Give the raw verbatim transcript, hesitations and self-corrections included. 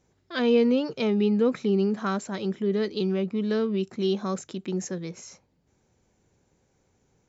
Ironing and window cleaning tasks are included in regular weekly housekeeping service